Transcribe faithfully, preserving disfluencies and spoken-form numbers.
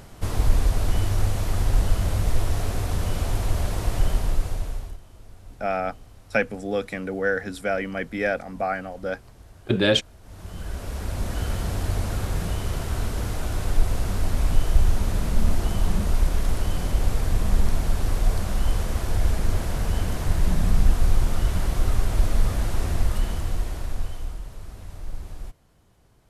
Uh, type of look into where his value might be at, I'm buying all day. Pedestrian.